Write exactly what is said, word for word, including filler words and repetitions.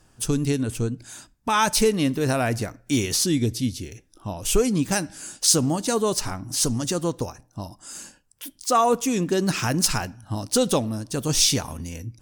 春天的春，八千年对他来讲也是一个季节。哦、所以你看什么叫做长，什么叫做短。哦、昭峻跟寒蝉、哦、这种呢叫做小年，